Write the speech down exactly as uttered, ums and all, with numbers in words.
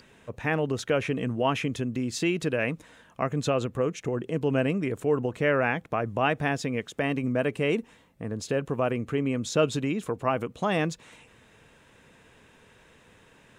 A panel discussion in Washington, D C today. Arkansas's approach toward implementing the Affordable Care Act by bypassing expanding Medicaid and instead providing premium subsidies for private plans.